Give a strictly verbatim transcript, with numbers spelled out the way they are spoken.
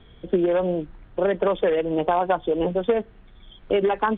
decidieron retroceder en estas vacaciones. Entonces, eh, la cantidad